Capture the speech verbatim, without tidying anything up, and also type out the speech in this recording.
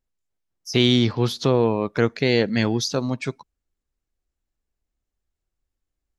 Sí, justo creo que me gusta mucho